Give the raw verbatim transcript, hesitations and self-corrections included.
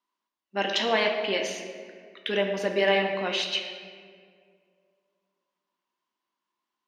Warczała jak pies, któremu zabierają kość.